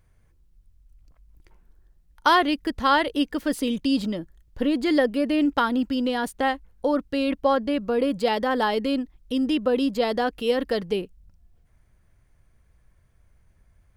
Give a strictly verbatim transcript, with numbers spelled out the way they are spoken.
हर इक थाह्‌र इक फैसिलिटीज न फ्रिज लग्गे दे न पानी पीने आस्तै होर पेड़ पौधे बड़े जैदा लाए दे न इं'दी बड़ी जैदा केयर करदे